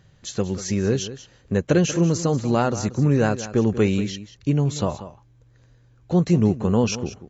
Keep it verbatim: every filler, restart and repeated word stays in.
estabelecidas na transformação de lares e comunidades pelo país e não só. Continue conosco.